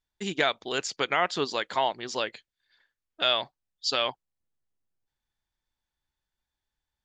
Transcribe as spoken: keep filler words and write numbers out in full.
he got blitzed, but Naruto's like calm. He's like, oh, so